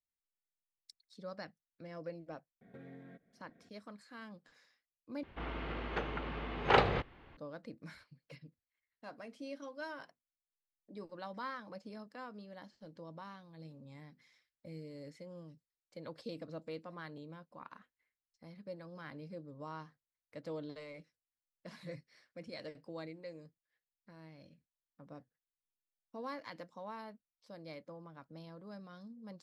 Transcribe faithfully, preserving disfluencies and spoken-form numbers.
คิดว่าแบบแมวเป็นแบบสัตว์ที่ค่อนข้างไม่ ตัวก็ติด หมาเหมือนกัน แบบบางทีเขาก็อยู่กับเราบ้าง บางทีเขาก็มีเวลาส่วนตัวบ้าง อะไรอย่างเงี้ย เออ ซึ่งเจนโอเคกับสเปซประมาณนี้มากกว่า ใช่ ถ้าเป็นน้องหมานี่คือแบบว่ากระโจนเลย บางทีอาจจะกลัวนิดหนึ่ง ใช่ แต่แบบ เพราะว่า อาจจะเพราะว่าส่วนใหญ่โตมากับแมวด้วยมั้ง มัน